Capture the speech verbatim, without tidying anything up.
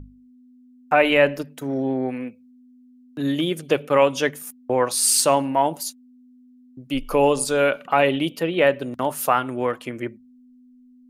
I had to um, leave the project for some months because uh, I literally had no fun working with.